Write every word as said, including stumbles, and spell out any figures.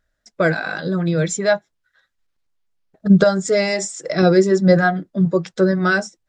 para la universidad. Entonces, a veces me dan un poquito de más